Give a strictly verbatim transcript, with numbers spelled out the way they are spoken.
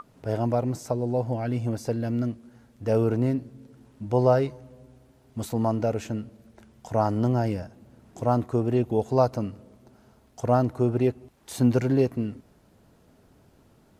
Пайғамбарымыз саллаллаху алейхи ва салламның дәуірінен бұлай мұсылмандар үшін Құранның айы, Құран көбірек оқылатын, Құран көбірек түсіндірілетін,